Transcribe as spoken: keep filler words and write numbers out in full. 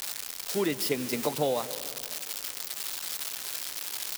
富人清净国土啊！